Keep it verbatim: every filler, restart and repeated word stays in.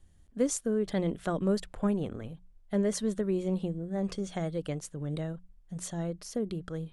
This the lieutenant felt most poignantly, and this was the reason he leant his head against the window and sighed so deeply.